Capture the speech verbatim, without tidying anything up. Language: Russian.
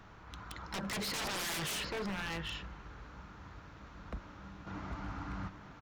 А ты все знаешь, все знаешь.